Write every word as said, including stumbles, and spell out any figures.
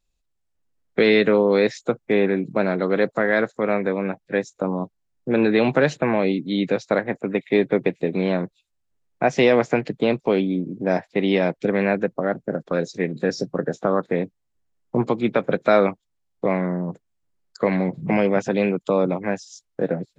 pero estos que, bueno, logré pagar fueron de unos préstamos, bueno, de un préstamo y, y dos tarjetas de crédito que tenían hace ya bastante tiempo y las quería terminar de pagar para poder salir de eso porque estaba que un poquito apretado con cómo, cómo iba saliendo todos los meses, pero